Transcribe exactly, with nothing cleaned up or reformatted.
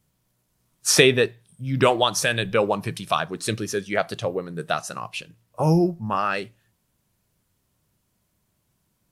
say that you don't want Senate Bill one fifty-five, which simply says you have to tell women that that's an option. Oh my